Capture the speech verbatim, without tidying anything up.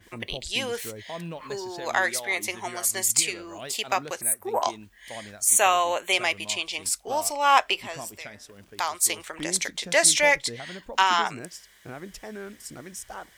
youth who are experiencing homelessness to keep up with school. So they might be changing schools a lot because they're bouncing from district to district. Um, and having tenants and having staff.